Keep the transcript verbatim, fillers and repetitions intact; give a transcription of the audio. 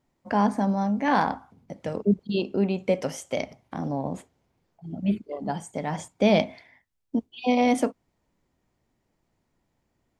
お母様が、えっと、売り、売り手として、あの、あの店を出してらして、で、そ